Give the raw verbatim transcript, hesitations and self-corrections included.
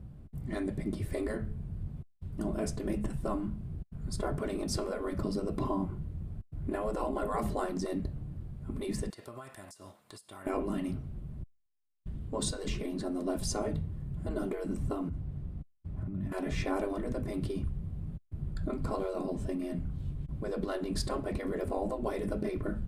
and the pinky finger. I'll estimate the thumb and start putting in some of the wrinkles of the palm. Now with all my rough lines in, I'm going to use the tip of my pencil to start outlining. Most of the shading's on the left side and under the thumb. I'm going to add a shadow under the pinky and color the whole thing in. With a blending stump, I get rid of all the white of the paper